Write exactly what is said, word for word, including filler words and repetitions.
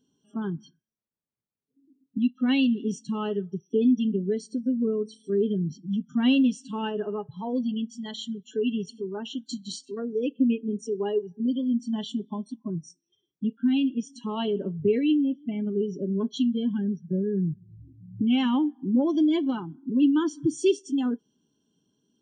front. Ukraine is tired of defending the rest of the world's freedoms. Ukraine is tired of upholding international treaties for Russia to just throw their commitments away with little international consequence. Ukraine is tired of burying their families and watching their homes burn. Now, more than ever, we must persist in our